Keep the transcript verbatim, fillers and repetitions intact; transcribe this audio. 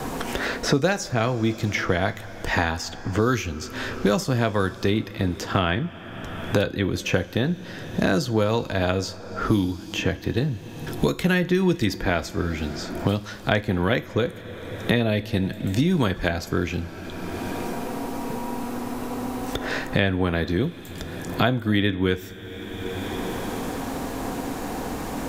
So that's how we can track past versions. We also have our date and time that it was checked in, as well as who checked it in. What can I do with these past versions? Well, I can right click and I can view my past version. And when I do, I'm greeted with